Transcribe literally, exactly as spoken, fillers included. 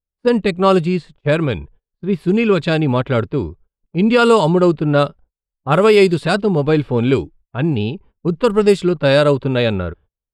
Sun technologies chairman Shri Sunil Vachani మాట్లాడుతూ, ఇండియాలో అమ్ముడవుతున్న అరవై ఐదు శాతం మొబైల్ ఫోన్లు అన్నీ ఉత్తరప్రదేశ్లో తయారవుతున్నాయన్నారు.